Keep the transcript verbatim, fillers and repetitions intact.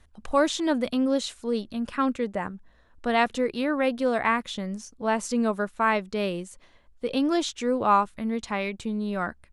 A portion of the English fleet encountered them, but after irregular actions, lasting over five days, the English drew off and retired to New York.